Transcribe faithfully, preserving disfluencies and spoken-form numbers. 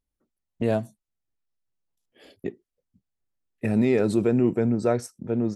Ja. J ja, ne, also wenn du wenn du sagst wenn du